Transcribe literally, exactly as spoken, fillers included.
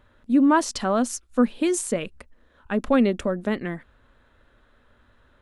You must tell us, for his sake." I pointed toward Ventnor.